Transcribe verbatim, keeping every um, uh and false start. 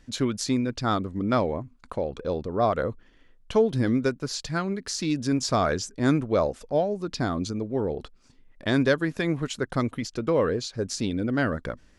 who had seen the town of Manoa, called El Dorado, told him that this town exceeds in size and wealth all the towns in the world, and everything which the conquistadores had seen in America.